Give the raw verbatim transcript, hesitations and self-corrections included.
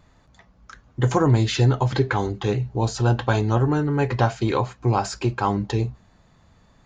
The formation of the county was led by Norman McDuffie of Pulaski County.